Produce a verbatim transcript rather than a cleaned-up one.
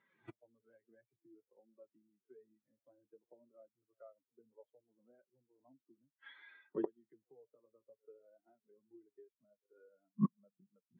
van het werk weggestuurd, omdat die twee kleine telefoon eruit met elkaar aan het verbinden was zonder een, zonder een handschoenen. Want je kunt voorstellen dat dat uh, heel moeilijk is met, uh, met, met